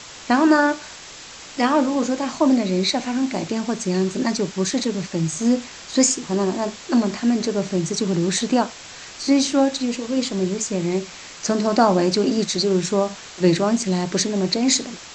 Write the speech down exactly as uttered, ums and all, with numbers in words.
然后呢，然后如果说他后面的人设发生改变或怎样子，那就不是这个粉丝所喜欢的了，那那么他们这个粉丝就会流失掉。所以说，这就是为什么有些人从头到尾就一直就是说伪装起来不是那么真实的嘛。